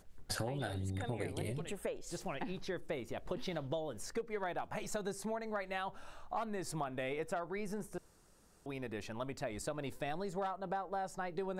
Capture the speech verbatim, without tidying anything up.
好難好危險。Get your face. Just want to eat your face. Yeah, put you in a bowl and scoop you right up. Hey, so this morning right now on this Monday, it's our Reasons to Halloween edition. Let me tell you, so many families were out and about last night doing